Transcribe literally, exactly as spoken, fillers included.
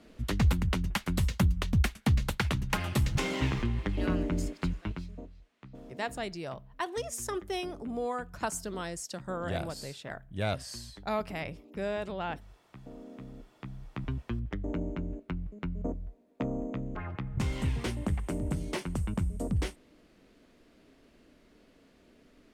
That's ideal. At least something more customized to her yes. and what they share. Yes. Okay. Good luck.